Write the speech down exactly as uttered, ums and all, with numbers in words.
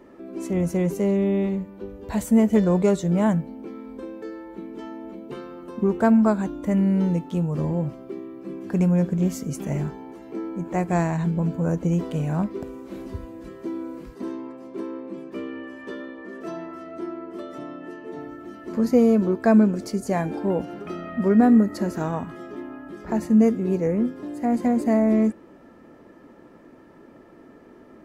슬슬슬 바스넷을 녹여주면 물감과 같은 느낌으로 그림을 그릴 수 있어요. 이따가 한번 보여드릴게요. 붓에 물감을 묻히지 않고 물만 묻혀서 바스넷 위를 살살살